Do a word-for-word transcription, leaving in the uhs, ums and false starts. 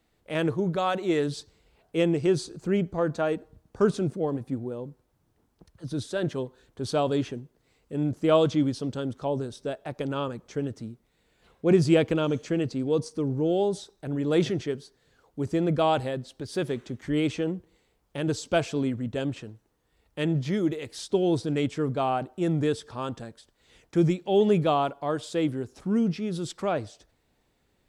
and who God is in His three-partite person form, if you will, is essential to salvation. In theology, we sometimes call this the economic trinity. What is the economic trinity? Well, it's the roles and relationships within the Godhead specific to creation and especially redemption. And Jude extols the nature of God in this context. To the only God, our Savior, through Jesus Christ,